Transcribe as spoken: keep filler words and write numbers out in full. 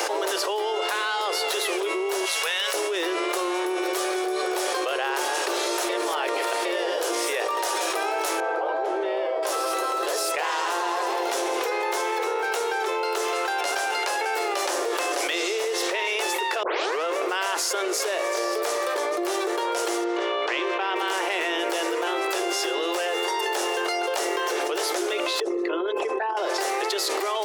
And this whole house just wiggles when the wind blows. But I am like this, yeah. Gonna miss the sky. Mist paints the color of my sunsets. Rain by my hand and the mountain silhouette. Well, this makeshift country palace has just grown.